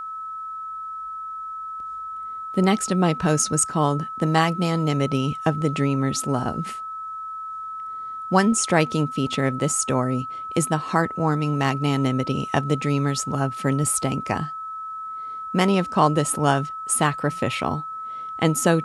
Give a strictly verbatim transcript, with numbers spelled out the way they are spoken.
The next of my posts was called The Magnanimity of the Dreamer's Love. One striking feature of this story is the heartwarming magnanimity of the dreamer's love for Nastenka. Many have called this love sacrificial, and so